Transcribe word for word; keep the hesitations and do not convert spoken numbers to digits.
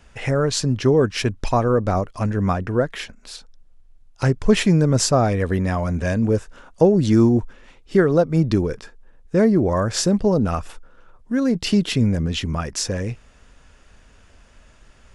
Harris and George should potter about under my directions. I pushing them aside every now and then with, "Oh, you, here, let me do it. There you are, simple enough," really teaching them, as you might say.